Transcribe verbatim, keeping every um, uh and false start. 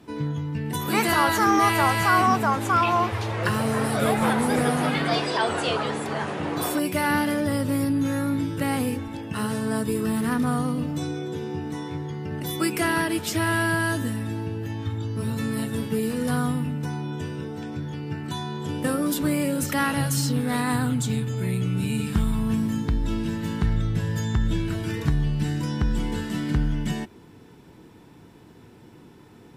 那早操喽，早操喽，早操喽！如果是只是这一条街就是了。We got a living room, babe. I'll love you when I'm old. If we got each other, we'll never be alone. Those wheels got us around you, bring me home.